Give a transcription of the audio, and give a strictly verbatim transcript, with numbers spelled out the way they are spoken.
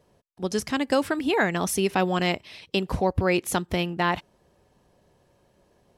we'll just kind of go from here, and I'll see if I want to incorporate something that